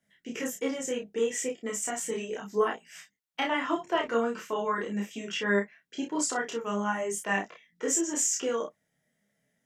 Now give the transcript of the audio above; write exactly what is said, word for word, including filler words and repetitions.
because it is a basic necessity of life. And I hope that going forward in the future, people start to realize that this is a skill